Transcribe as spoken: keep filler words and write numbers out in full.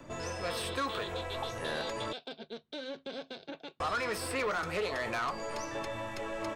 That's stupid. Yeah. I don't even see what I'm hitting right now.